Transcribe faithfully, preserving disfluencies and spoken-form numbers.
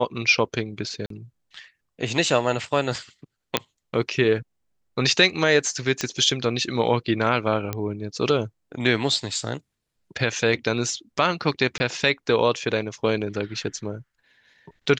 Klamotten-Shopping ein bisschen. Ich nicht, aber meine Freunde. Okay. Und ich denke mal jetzt, du willst jetzt bestimmt auch nicht immer Originalware holen jetzt, oder? Nö, muss nicht sein. Perfekt. Dann ist Bangkok der perfekte Ort für deine Freundin, sage ich jetzt mal. Dort